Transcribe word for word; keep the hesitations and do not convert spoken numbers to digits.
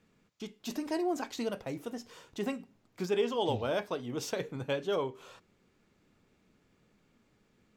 Do you, do you think anyone's actually going to pay for this? Do you think, because it is all the work, like you were saying there, Joe,